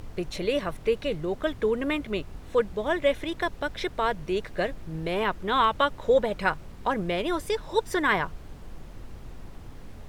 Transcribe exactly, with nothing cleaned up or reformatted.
पिछले हफ्ते के लोकल टूर्नामेंट में फुटबॉल रेफरी का पक्षपात देखकर मैं अपना आपा खो बैठा और मैंने उसे खूब सुनाया।